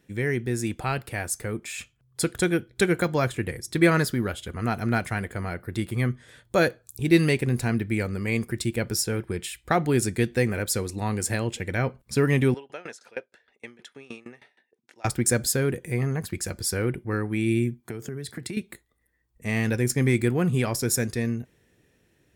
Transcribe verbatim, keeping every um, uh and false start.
very busy podcast coach took took a, took a couple extra days. To be honest, we rushed him. I'm not I'm not trying to come out critiquing him, but he didn't make it in time to be on the main critique episode, which probably is a good thing. That episode was long as hell. Check it out. So we're going to do a little bonus clip in between last week's episode and next week's episode where we go through his critique. And I think it's going to be a good one. He also sent in